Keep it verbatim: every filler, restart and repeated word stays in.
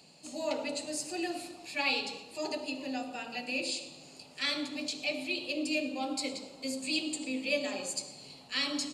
war which was full of pride for the people of Bangladesh, and which every Indian wanted this dream to be realized. And